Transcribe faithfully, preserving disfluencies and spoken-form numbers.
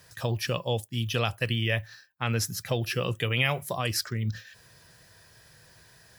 culture of the gelateria, and there's this culture of going out for ice cream.